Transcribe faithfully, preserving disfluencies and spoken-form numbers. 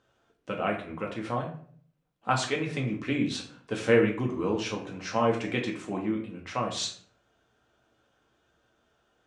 that I can gratify? Ask anything you please, the fairy Goodwill shall contrive to get it for you in a trice.